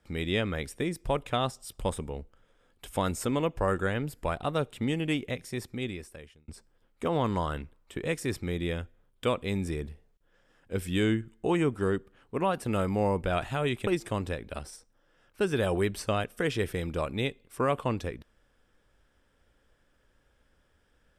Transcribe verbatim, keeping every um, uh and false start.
Media makes these podcasts possible. To find similar programs by other community access media stations, go online to access media dot n z. If you or your group would like to know more about how you can, please contact us. Visit our website fresh f m dot net for our contact.